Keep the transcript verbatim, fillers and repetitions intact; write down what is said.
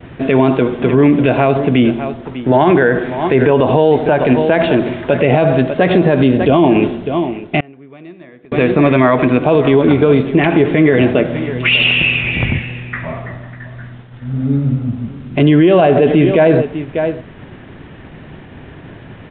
If they want the, the room, the house to be longer, they build a whole second section. But they have, the sections have these domes. And we went in there, because there, some of them are open to the public. You, you go, you snap your finger, and it's like, whoosh. And you realize that these guys,